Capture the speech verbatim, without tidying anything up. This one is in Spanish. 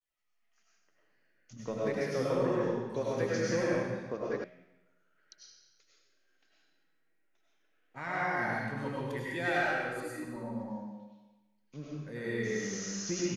Contexto, contexto, contexto. Ah, como coquetear, así como... Eh, sí.